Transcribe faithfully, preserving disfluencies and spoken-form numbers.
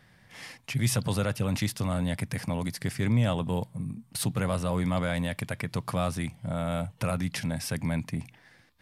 Či vy sa pozeráte len čisto na nejaké technologické firmy, alebo sú pre vás zaujímavé aj nejaké takéto kvázi uh, tradičné segmenty?